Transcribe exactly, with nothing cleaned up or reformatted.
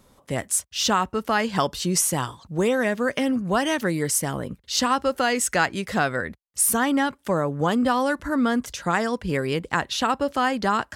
fits. Shopify helps you sell. Wherever and whatever you're selling, Shopify's got you covered. Sign up for a one dollar per month trial period at shopify dot